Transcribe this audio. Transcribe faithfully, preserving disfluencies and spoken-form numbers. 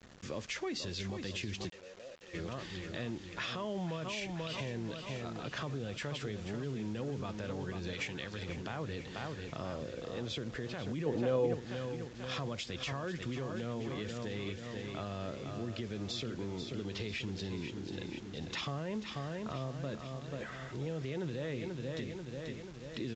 of choices in what they choose to do. And how much can a company like TrustRave really know about that organization, everything about it, uh, in a certain period of time? We don't know how much they charged. We don't know if they uh, were given certain limitations in, in, in time. Uh, but, you know, at the end of the day, did, did, is